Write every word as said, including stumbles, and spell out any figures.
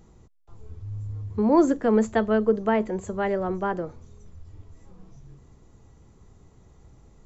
музыка мы с тобой гудбай танцевали ламбаду